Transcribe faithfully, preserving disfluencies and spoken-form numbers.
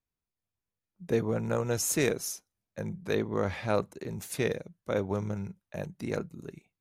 They were known as seers, and they were held in fear by women and the elderly.